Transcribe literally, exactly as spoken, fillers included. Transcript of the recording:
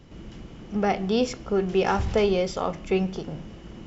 but this could be after years of drinking